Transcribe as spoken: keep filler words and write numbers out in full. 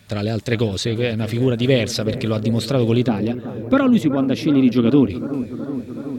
tra le altre cose, che è una figura diversa perché lo ha dimostrato con l'Italia, però lui si può andare a scegliere i giocatori.